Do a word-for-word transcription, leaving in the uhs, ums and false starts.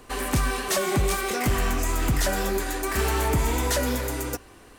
Come, come, calling.